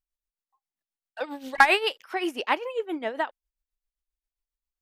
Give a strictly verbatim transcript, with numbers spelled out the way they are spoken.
Uh, right? Crazy. I didn't even know that